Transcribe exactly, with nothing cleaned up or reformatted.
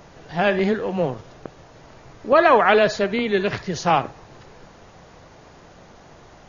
هذه الأمور ولو على سبيل الاختصار.